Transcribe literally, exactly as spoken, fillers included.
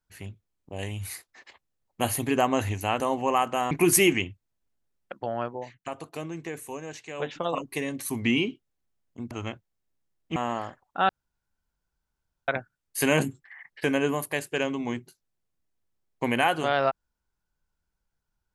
Enfim, vai dá sempre dar umas risadas, então eu vou lá dar. Inclusive, É bom, é bom. tá tocando o interfone, eu acho que é o Pode falar. pessoal querendo subir, então, né? Ah, Ah, cara, senão, senão eles vão ficar esperando muito. Combinado? vai lá.